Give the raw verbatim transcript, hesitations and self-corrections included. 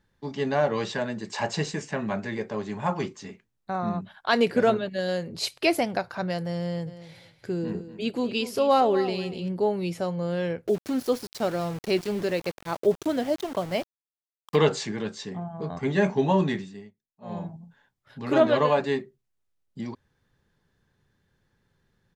미국이나 러시아는 이제 자체 시스템을 만들겠다고 지금 하고 있지. 아, 음. 아니, 그래서 그러면은 쉽게 생각하면은 그 음. 미국이 쏘아 올린 인공위성을 오픈 소스처럼 대중들에게 다 오픈을 해준 거네? 그렇지, 그렇지. 그 어, 굉장히 고마운 일이지. 어. 어. 물론 여러 그러면은, 가지 이유가